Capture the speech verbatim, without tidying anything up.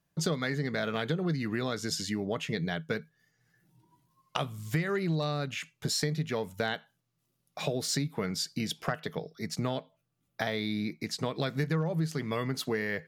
What's so amazing about it, and I don't know whether you realize this as you were watching it, Nat, but a very large percentage of that whole sequence is practical. It's not a, it's not like, there are obviously moments where